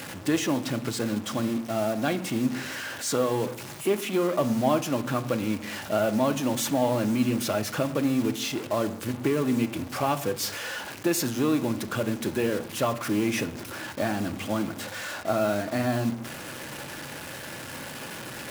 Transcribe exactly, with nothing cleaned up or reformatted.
additional ten percent in twenty nineteen. So if you're a marginal company, uh, marginal small and medium-sized company, which are barely making profits, this is really going to cut into their job creation and employment. Uh, and